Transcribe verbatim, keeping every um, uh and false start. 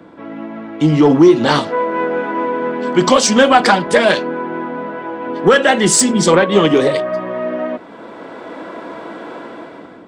in your way now. Because you never can tell whether the sin is already on your head.